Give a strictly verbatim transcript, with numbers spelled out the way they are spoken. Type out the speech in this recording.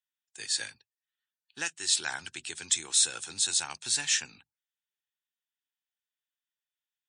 they said. "Let this land be given to your servants as our possession."